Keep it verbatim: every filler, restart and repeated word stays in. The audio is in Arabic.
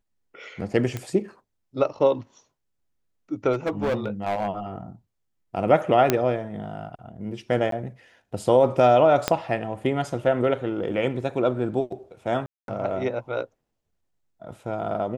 ما تحبش الفسيخ؟ لا خالص. انت بتحبه ولا ايه؟ مم، هو انا باكله عادي اه يعني ما عنديش مانع يعني. بس هو انت رايك صح يعني، هو في مثل فاهم بيقول لك العين بتاكل قبل البوق فاهم. حقيقة فعلا. فممكن